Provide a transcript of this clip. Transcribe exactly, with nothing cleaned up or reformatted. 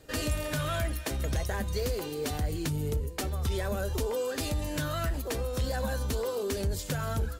A better day, I hear. See, I was holding on. See, I was going strong.